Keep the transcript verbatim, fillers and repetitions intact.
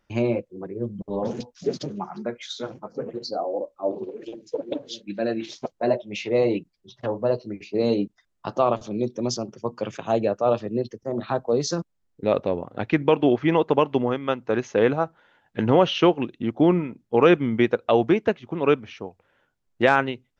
جنيهات ومليون دولارات ما عندكش صحه كويسه، او او البلد بالك مش رايق، لو بالك مش رايق هتعرف ان انت مثلا تفكر في حاجه، هتعرف ان انت تعمل حاجه كويسه. لا طبعا اكيد برضو. وفي نقطه برضو مهمه انت لسه قايلها، ان هو الشغل يكون قريب من بيتك او بيتك يكون قريب من الشغل. يعني